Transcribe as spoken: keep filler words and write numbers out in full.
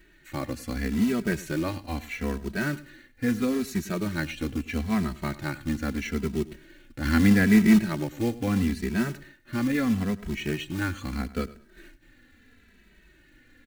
فراساحلی یا به اصطلاح آفشور بودند هزار و سیصد و هشتاد و چهار نفر تخمین زده شده بود. به همین دلیل این توافق با نیوزیلند همه آنها را پوشش نخواهد داد.